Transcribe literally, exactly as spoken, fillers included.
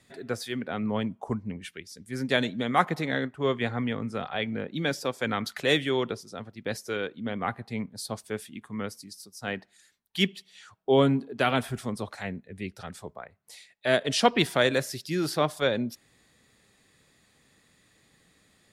dass wir mit einem neuen Kunden im Gespräch sind. Wir sind ja eine E-Mail-Marketing-Agentur. Wir haben hier unsere eigene E-Mail-Software namens Klaviyo. Das ist einfach die beste E-Mail-Marketing-Software für E-Commerce, die es zurzeit gibt. Und daran führt für uns auch kein Weg dran vorbei. Äh, in Shopify lässt sich diese Software in